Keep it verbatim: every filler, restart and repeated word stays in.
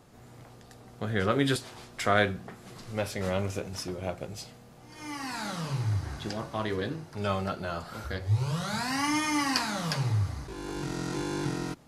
Well, here, let me just try messing around with it and see what happens. Do you want audio in? No, not now. Okay.